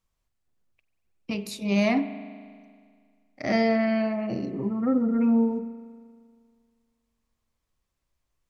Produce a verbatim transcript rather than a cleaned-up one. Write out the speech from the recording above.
Peki. Ee,